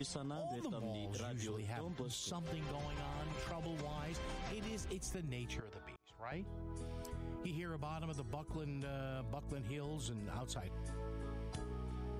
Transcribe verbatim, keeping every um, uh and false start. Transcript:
All the malls usually have something going on trouble-wise. It is, it's the nature of the beast, right? You hear about them at the Buckland, uh, Buckland Hills and outside